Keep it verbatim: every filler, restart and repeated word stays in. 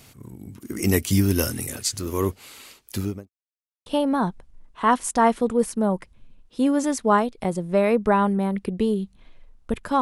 energiudladning, altså, du ved, hvor du, du ved, man... Came up, half stifled with smoke. He was as white as a very brown man could be, but